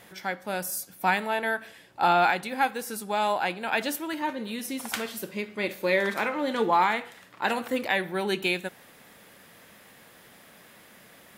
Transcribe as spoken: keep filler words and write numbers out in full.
Triplus fine liner. Uh, I do have this as well. I, you know, I just really haven't used these as much as the Papermate Flares. I don't really know why. I don't think I really gave them